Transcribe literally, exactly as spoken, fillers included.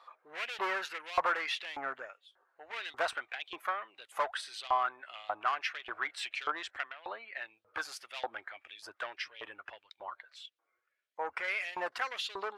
what it is that Robert A. Stanger does. Well, we're an investment banking firm that focuses on uh, non-traded REIT securities primarily and business development companies that don't trade in the public markets. Okay, and uh, tell us a little